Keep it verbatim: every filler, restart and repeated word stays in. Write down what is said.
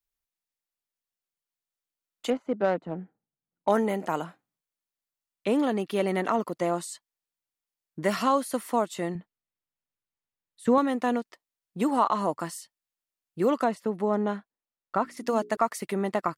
Jessie Burton. Onnen talo. Englanninkielinen alkuteos. The House of Fortune. Suomentanut Juha Ahokas. Julkaistu vuonna kaksituhattakaksikymmentäkaksi.